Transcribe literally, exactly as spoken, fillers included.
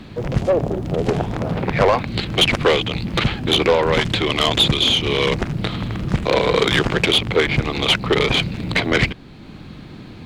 Hello? Mister President, is it all right to announce this, uh, uh, your participation in this commission?